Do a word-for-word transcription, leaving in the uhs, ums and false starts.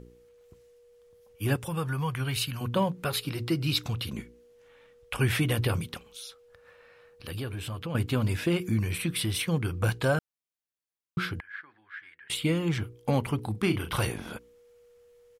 Il a probablement duré si longtemps parce qu'il était discontinu, truffé d'intermittences. La guerre de Cent Ans a été en effet une succession de batailles, de chevauchées, de sièges, entrecoupés de trêves.